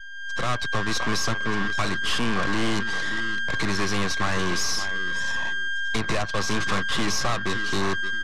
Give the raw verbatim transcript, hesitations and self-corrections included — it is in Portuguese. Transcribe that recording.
abstrato, talvez começar com um palitinho ali, aqueles desenhos mais, entre aspas, infantis, sabe? Que